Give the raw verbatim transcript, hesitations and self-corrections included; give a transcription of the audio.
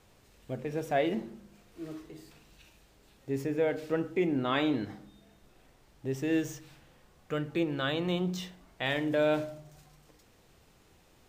What is the size? Notice. This is a twenty-nine. This is twenty-nine inch and uh,